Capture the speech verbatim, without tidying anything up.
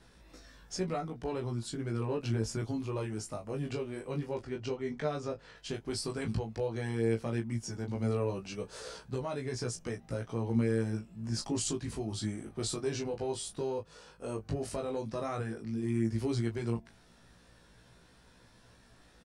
Sembra anche un po' le condizioni meteorologiche essere contro la Juve Stampa. Ogni, ogni volta che gioca in casa c'è questo tempo un po' che fa le bizze, tempo meteorologico. Domani che si aspetta, ecco, come discorso tifosi, questo decimo posto eh, può far allontanare i tifosi che vedono